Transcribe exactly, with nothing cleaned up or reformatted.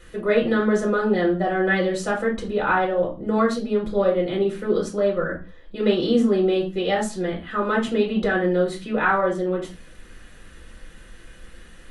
great numbers among them that are neither suffered to be idle nor to be employed in any fruitless labor, you may easily make the estimate how much may be done in those few hours in which